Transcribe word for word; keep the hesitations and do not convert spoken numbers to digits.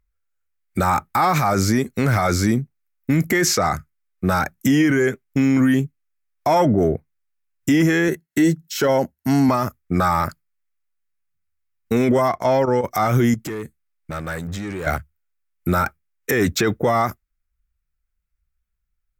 na-ahazi nhazi, nkesa na ire nri, ọgwụ, ihe ịchọ mma na ngwa ọrụ ahụike na Naịjirịa na-echekwa